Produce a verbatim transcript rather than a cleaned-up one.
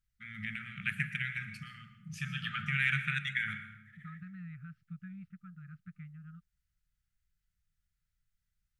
Como que no, la gente no enganchó, siendo que igual tiene una gran fanática. ¿Dónde me dejas? ¿Tú te viste cuando eras pequeño? Yo no,